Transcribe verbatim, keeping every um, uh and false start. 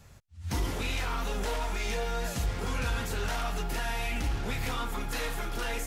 We are the warriors who learn to love the pain. We come from different places.